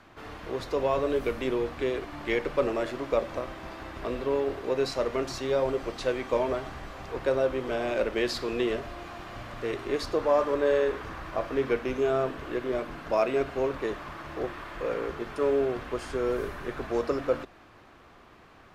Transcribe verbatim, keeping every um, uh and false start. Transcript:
उस तो बाद उन्हें गड्डी रोक के गेट भनना शुरू करता। अंदरों वो सर्वेंट सीगा, उन्हें पूछा भी कौन है, वो कहता भी मैं रमेश सोनी है। तो इस तो बाद उन्हें अपनी गड्डी दियां जिहड़ियां बारियां खोल के वो विचों कुछ एक बोतल कड्ढी